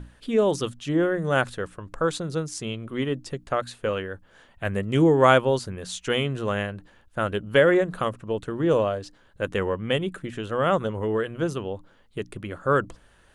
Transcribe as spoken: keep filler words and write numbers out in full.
Peals of jeering laughter from persons unseen greeted TikTok's failure, and the new arrivals in this strange land found it very uncomfortable to realize that there were many creatures around them who were invisible, yet could be heard.